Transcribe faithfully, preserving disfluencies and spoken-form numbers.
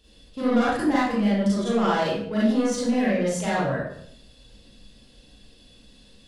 He will not come back again until July, when he is to marry Miss Gower.